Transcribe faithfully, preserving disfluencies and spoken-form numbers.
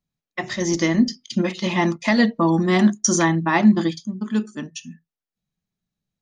Herr Präsident, ich möchte Herrn Callet-Bowman zu seinen beiden Berichten beglückwünschen.